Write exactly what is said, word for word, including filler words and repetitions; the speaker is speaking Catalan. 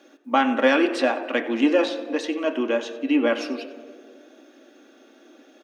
van realitzar recollides de signatures i diversos